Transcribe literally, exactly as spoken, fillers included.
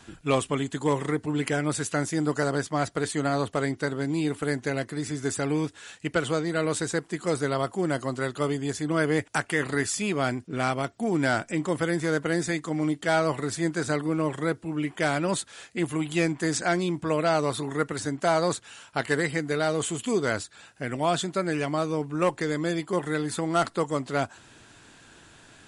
Los políticos republicanos están siendo cada vez más presionados para intervenir frente a la crisis de salud y persuadir a los escépticos de la vacuna contra el COVID diecinueve a que reciban la vacuna. En conferencia de prensa y comunicados recientes, algunos republicanos influyentes han implorado a sus representados a que dejen de lado sus dudas. En Washington, el llamado bloque de médicos realizó un acto contra